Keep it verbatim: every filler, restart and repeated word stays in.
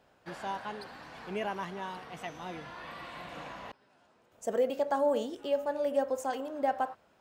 Misalkan ini ranahnya S M A gitu. Seperti diketahui, event Liga Futsal ini mendapat